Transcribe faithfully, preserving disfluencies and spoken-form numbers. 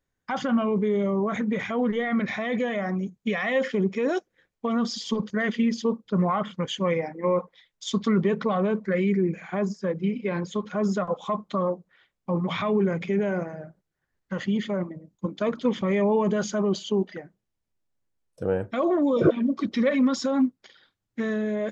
عارف لما هو بي... واحد بيحاول يعمل حاجة يعني يعافر كده، هو نفس الصوت، تلاقي فيه صوت معفر شوية يعني. هو الصوت اللي بيطلع ده تلاقيه الهزة دي، يعني صوت هزة أو خبطة أو محاولة كده خفيفة من الكونتاكتور، فهي هو ده سبب الصوت يعني. تمام. أو ممكن تلاقي مثلا آه،